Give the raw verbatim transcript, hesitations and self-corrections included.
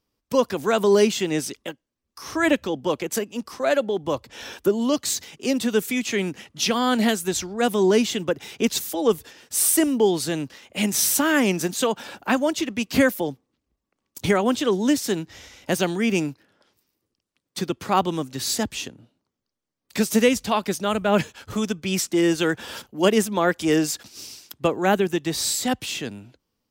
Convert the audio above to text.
book of Revelation is a critical book. It's an incredible book that looks into the future, and John has this revelation, but it's full of symbols and, and signs. And so I want you to be careful here. I want you to listen as I'm reading to the problem of deception. Because today's talk is not about who the beast is or what his mark is, but rather the deception